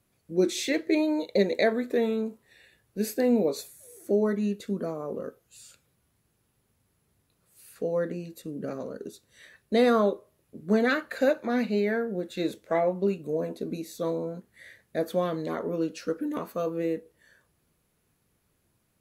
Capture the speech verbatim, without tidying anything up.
With shipping and everything, this thing was forty-two dollars. forty-two dollars. Now, when I cut my hair, which is probably going to be soon, that's why I'm not really tripping off of it.